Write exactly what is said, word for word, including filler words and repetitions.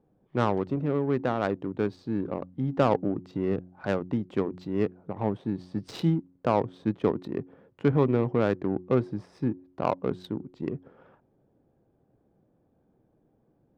那我今天会为大家来读的是呃一到五节，还有第九节，然后是十七到十九节，最后呢会来读二十四到二十五节。